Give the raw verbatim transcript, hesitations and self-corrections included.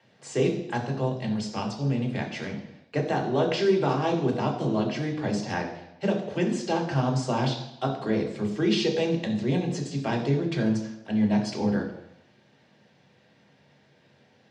Safe, ethical, and responsible manufacturing. Get that luxury vibe without the luxury price tag. Hit up quince.com slash upgrade for free shipping and three sixty-five day returns on your next order.